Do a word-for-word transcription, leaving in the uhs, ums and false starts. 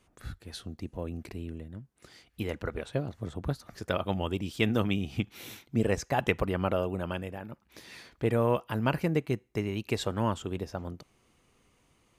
que es un tipo increíble, ¿no? Y del propio Sebas, por supuesto, que estaba como dirigiendo mi, mi rescate, por llamarlo de alguna manera, ¿no? Pero al margen de que te dediques o no a subir esa montaña,